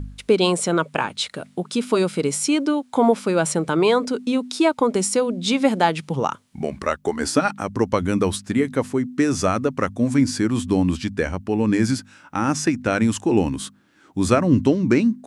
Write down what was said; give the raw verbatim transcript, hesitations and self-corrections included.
Experiência na prática. O que foi oferecido, como foi o assentamento e o que aconteceu de verdade por lá. Bom, para começar, a propaganda austríaca foi pesada para convencer os donos de terra poloneses a aceitarem os colonos. Usaram um tom bem